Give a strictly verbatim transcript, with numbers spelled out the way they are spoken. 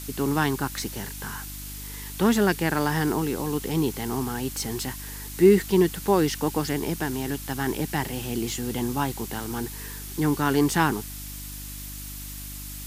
Vitun vain kaksi kertaa. Toisella kerralla hän oli ollut eniten oma itsensä, pyyhkinyt pois koko sen epämiellyttävän epärehellisyyden vaikutelman, jonka olin saanut